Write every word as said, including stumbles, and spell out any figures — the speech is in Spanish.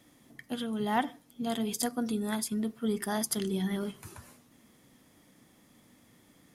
Irregular, la revista continúa siendo publicada hasta el día de hoy.